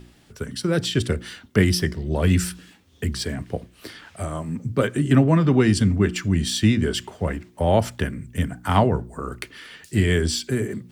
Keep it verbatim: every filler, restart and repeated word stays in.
thing. So that's just a basic life example. Um, but, you know, one of the ways in which we see this quite often in our work is uh,